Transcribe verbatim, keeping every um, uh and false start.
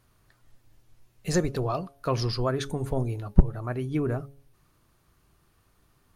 És habitual que els usuaris confonguin el programari lliure